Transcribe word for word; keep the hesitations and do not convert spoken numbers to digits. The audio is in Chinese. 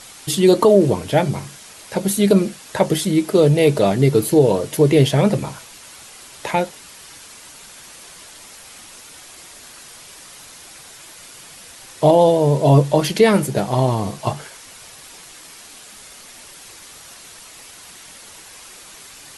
是一个购物网站嘛，它不是一个它不是一个那个那个做做电商的嘛，它哦哦哦是这样子的哦哦